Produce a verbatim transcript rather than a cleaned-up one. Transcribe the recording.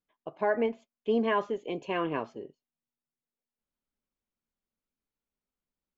apartments, theme houses, and townhouses.